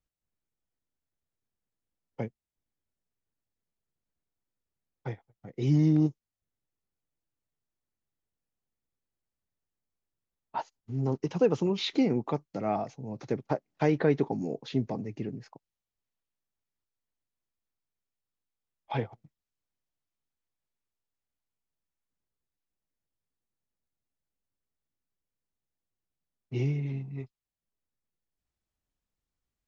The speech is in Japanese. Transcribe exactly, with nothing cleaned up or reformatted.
はい。はい。はい。ええ、あ、そんな、え、例えばその試験受かったら、その、例えば大大会とかも審判できるんですか？はいはい。ええ、